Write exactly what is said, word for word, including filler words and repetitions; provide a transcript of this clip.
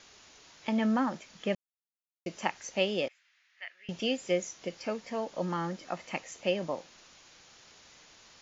an amount given to taxpayers that reduces the total amount of tax payable.